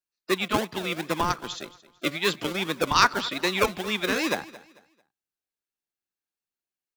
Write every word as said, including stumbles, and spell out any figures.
then you don't believe in democracy. If you just believe in democracy, then you don't believe in any of that.